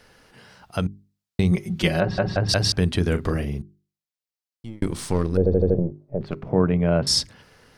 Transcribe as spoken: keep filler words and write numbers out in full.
Amazing guest has been to their brain. Thank you for listening and supporting us.